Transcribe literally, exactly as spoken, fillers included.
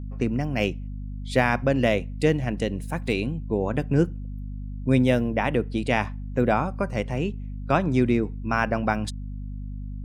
tiềm năng này ra bên lề trên hành trình phát triển của đất nước. Nguyên nhân đã được chỉ ra, từ đó có thể thấy có nhiều điều mà đồng bằng